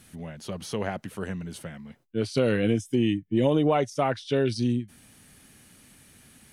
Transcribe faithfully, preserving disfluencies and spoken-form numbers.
went. So I'm so happy for him and his family. Yes, sir. And it's the the only White Sox jersey